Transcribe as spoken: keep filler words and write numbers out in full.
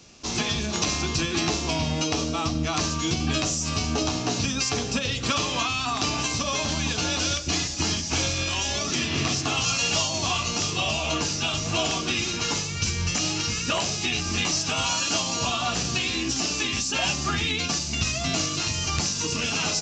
To tell you all about God's goodness, this can take a while, so you better be prepared. Already started on what the Lord has done for me. Don't get me started on what it means to be set free. 'Cause when I